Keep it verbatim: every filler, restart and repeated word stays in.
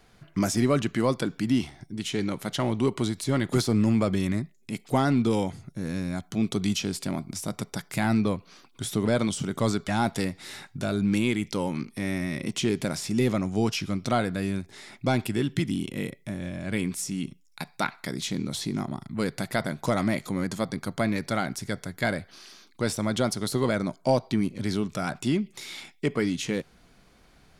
Ma si rivolge più volte al P D dicendo facciamo due opposizioni, questo non va bene, e quando eh, appunto dice stiamo, state attaccando questo governo sulle cose piate dal merito eh, eccetera, si levano voci contrarie dai banchi del P D e eh, Renzi attacca dicendo sì no ma voi attaccate ancora me come avete fatto in campagna elettorale anziché attaccare questa maggioranza, questo governo, ottimi risultati, e poi dice